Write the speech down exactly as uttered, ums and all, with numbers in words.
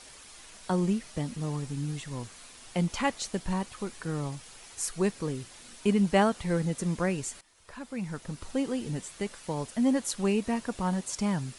A leaf bent lower than usual and touched the patchwork girl. Swiftly, it enveloped her in its embrace, covering her completely in its thick folds, and then it swayed back upon its stem.